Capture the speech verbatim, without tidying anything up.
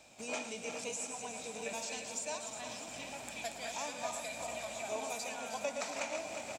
Oui, les dépressions et tous les machins, tout ça. Ah, non, je ne comprends pas du tout.